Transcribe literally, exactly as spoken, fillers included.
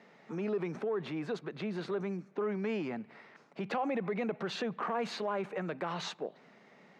me living for Jesus, but Jesus living through me. And he taught me to begin to pursue Christ's life in the gospel.